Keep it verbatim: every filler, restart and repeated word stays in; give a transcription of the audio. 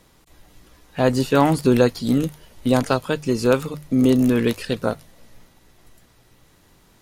À la différence de Lakin, il interprète les œuvres mais ne les crée pas.